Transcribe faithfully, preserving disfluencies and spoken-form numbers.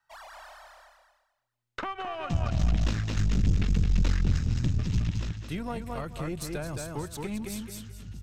Come on! Do you like arcade-style sports games?